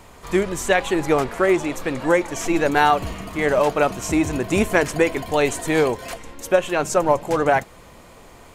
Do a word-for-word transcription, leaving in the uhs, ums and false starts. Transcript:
Student section is going crazy. It's been great to see them out here to open up the season. The defense making plays too, especially on Summerall quarterback.